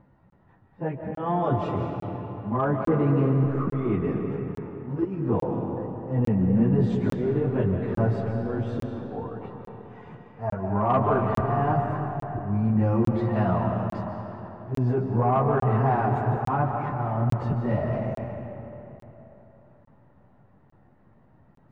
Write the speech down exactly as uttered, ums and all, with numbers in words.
technology, marketing and creative, legal and administrative and customer support. At Robert Half, we know talent. Visit robert half dot com today.